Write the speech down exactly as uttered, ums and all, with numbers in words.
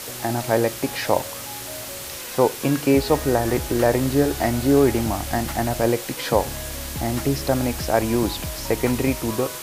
anaphylactic shock. So in case of laryngeal angioedema and anaphylactic shock, antihistaminics are used secondary to the